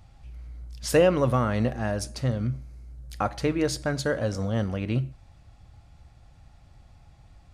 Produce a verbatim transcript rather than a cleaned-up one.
Sam Levine as Tim, Octavia Spencer as Landlady,